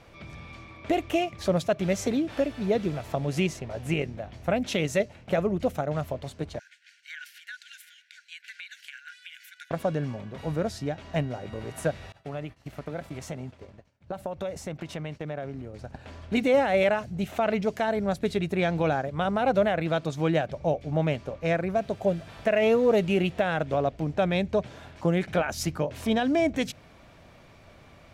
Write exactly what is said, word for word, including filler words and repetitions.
Perché sono stati messi lì? Per via di una famosissima azienda francese che ha voluto fare una foto speciale. E ha affidato la foto niente meno che alla miglior fotografa del mondo, ovvero sia Anne Leibovitz, una di fotografie che se ne intende. La foto è semplicemente meravigliosa. L'idea era di farli giocare in una specie di triangolare, ma Maradona è arrivato svogliato. Oh, un momento, è arrivato con tre ore di ritardo all'appuntamento con il classico. Finalmente